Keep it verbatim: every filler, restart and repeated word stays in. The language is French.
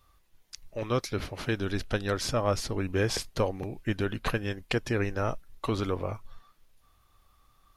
On note le forfait de l'Espagnole Sara Sorribes Tormo et de l'Ukrainienne Kateryna Kozlova.